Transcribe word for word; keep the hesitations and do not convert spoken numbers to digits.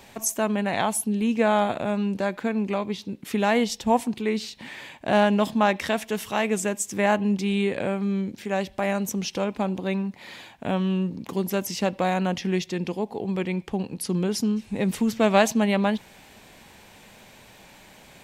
Potsdam in der ersten Liga, ähm, da können, glaube ich, vielleicht, hoffentlich äh, nochmal Kräfte freigesetzt werden, die ähm, vielleicht Bayern zum Stolpern bringen. Ähm, grundsätzlich hat Bayern natürlich den Druck, unbedingt punkten zu müssen. Im Fußball weiß man ja manchmal,